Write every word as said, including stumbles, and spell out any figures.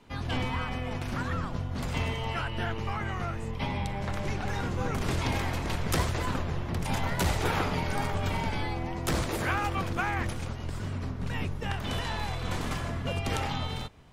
Goddamn murderers! Keep them moving! Drive them back! Make them pay!